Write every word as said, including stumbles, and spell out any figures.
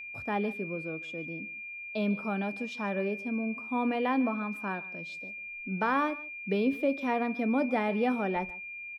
مختلفی بزرگ شدیم. امکانات و شرایطمون کاملاً با هم فرق داشته. بعد به این فکر کردم که ما در یه حالت